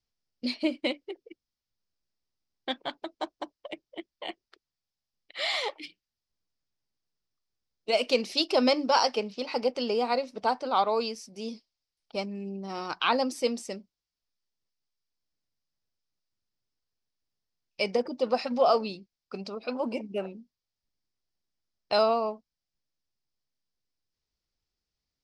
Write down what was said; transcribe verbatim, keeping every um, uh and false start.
لا، كان في كمان بقى، كان في الحاجات اللي هي عارف بتاعت العرايس دي. كان آه، علم سمسم. ده كنت بحبه قوي، كنت بحبه جدا. اه.